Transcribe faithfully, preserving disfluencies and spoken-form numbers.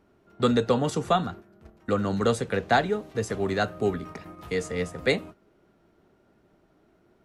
donde tomó su fama, lo nombró secretario de Seguridad Pública, S S P,